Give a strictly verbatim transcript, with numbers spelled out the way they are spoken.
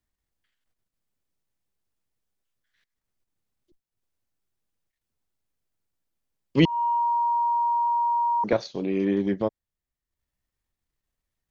Oui, regarde sur les, les vingt.